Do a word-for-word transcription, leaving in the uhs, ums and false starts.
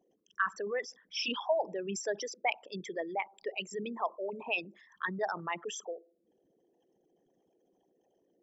Afterwards, she hauled the researchers back into the lab to examine her own hand under a microscope.